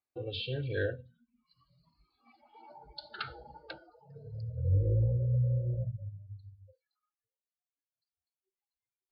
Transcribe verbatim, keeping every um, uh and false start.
I'm going to share here.